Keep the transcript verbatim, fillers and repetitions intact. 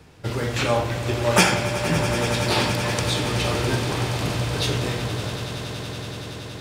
A great job, Department of Information Supercharger Network. That's your day.